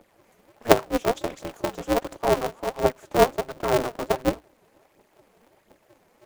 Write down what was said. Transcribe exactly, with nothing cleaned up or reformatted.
Maar ja, als het iets niet goed is, heb ik het gewoon nog voor gelijk verteld en ik duidelijk wat dat niet.